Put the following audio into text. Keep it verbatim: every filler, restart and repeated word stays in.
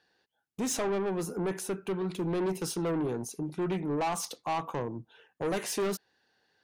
This, however, was unacceptable to many Thessalonians, including last archon, Alexios.